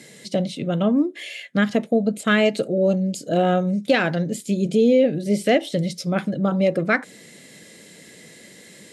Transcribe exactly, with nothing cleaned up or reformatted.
dann nicht übernommen nach der Probezeit. Und ähm, ja, dann ist die Idee, sich selbstständig zu machen, immer mehr gewachsen.